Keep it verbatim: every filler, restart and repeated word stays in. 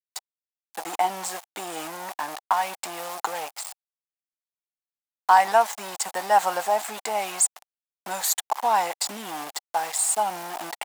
for the ends of being and ideal grace. I love thee to the level of every day's most quiet need by sun and